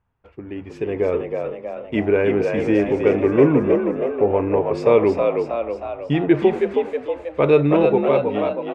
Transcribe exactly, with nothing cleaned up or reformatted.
leydi Sénégal Ibrahima Cissé ko ganndo lolluɗo ko honno ko Saloum yimɓe fof padatno ko Pape Gueye